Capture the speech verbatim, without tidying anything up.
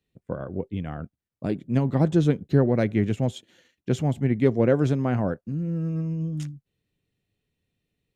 for our, you know, our, like, no, God doesn't care what I give. Just wants, just wants me to give whatever's in my heart. Mm.